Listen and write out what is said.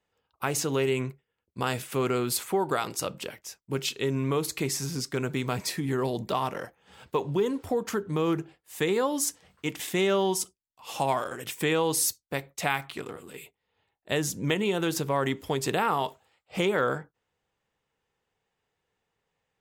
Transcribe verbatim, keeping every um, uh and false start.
isolating my photo's foreground subject, which in most cases is going to be my two-year-old daughter. But when portrait mode fails, it fails hard. It fails spectacularly. As many others have already pointed out, hair